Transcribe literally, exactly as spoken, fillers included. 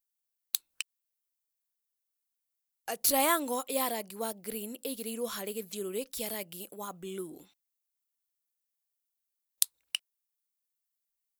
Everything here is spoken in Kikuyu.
Triangle ya rangi wa green ĩigĩrĩirwo harĩ gĩthiũrũrĩ kĩa rangi wa blue.